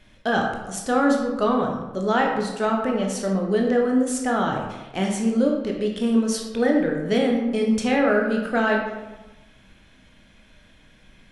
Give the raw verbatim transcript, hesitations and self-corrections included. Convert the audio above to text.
Up, the stars were gone. The light was dropping as from a window in the sky. As he looked, it became a splendor. Then, in terror, he cried,